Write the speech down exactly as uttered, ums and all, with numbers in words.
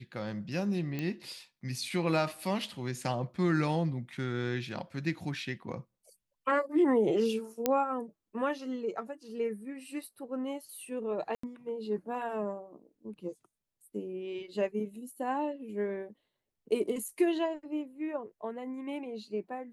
J'ai quand même bien aimé, mais sur la fin, je trouvais ça un peu lent, donc euh, j'ai un peu décroché, quoi. Ah oui, mais je vois. Moi, je l'ai. En fait, je l'ai vu juste tourner sur euh, animé. J'ai pas. euh, Ok. C'est. J'avais vu ça. Je. Et, et ce que j'avais vu en, en animé, mais je l'ai pas lu.